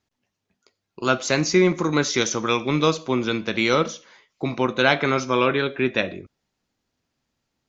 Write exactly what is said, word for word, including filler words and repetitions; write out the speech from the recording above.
L'absència d'informació sobre algun dels punts anteriors comportarà que no es valori el criteri.